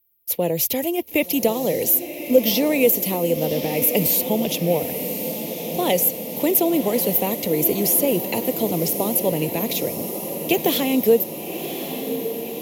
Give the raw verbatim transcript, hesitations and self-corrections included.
sweater starting at fifty dollars, luxurious Italian leather bags, and so much more. Plus, Quince only works with factories that use safe, ethical, and responsible manufacturing. Get the high-end goods